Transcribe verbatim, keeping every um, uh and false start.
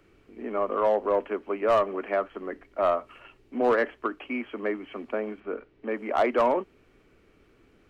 you know, they're all relatively young, would have some uh, more expertise and maybe some things that maybe I don't.